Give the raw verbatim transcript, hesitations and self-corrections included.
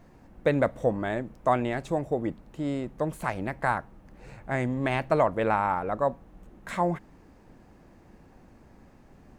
เป็นแบบผมไหมตอนนี้ช่วงโควิดที่ต้องใส่หน้ากากไอ้แมสตลอดเวลาแล้วก็เข้า